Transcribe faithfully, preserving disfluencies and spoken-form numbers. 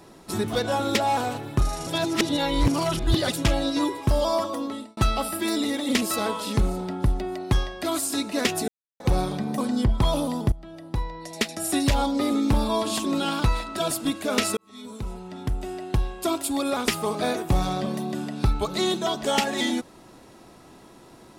C'est pas dans là. Parce que j'ai une emotion like when you hold me. I feel it inside you. Cause you get it on your bone. See I'm emotional just because of you. Touch will last forever, but it don't carry you.